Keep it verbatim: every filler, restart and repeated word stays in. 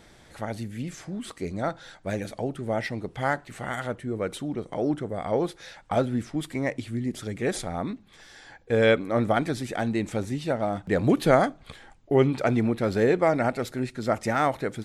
Quasi wie Fußgänger, weil das Auto war schon geparkt, die Fahrertür war zu, das Auto war aus. Also wie Fußgänger, ich will jetzt Regress haben. Äh, und wandte sich an den Versicherer der Mutter und an die Mutter selber. Und da hat das Gericht gesagt, ja, auch der